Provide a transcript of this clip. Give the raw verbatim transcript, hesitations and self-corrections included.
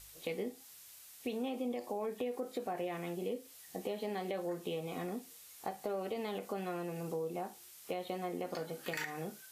വെച്ചത്. പിന്നെ ഇതിൻ്റെ ക്വാളിറ്റിയെക്കുറിച്ച് പറയുകയാണെങ്കിൽ അത്യാവശ്യം നല്ല ക്വാളിറ്റി തന്നെയാണ്. അത്ര ഒരു നിലക്കൊന്നും അങ്ങനെയൊന്നും പോവില്ല. അത്യാവശ്യം നല്ല പ്രൊജക്റ്റ് തന്നെയാണ്.